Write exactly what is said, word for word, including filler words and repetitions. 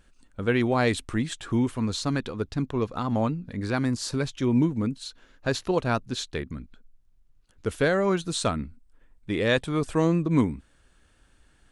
A very wise priest who, from the summit of the temple of Ammon, examines celestial movements, has thought out this statement. The pharaoh is the sun, the heir to the throne the moon.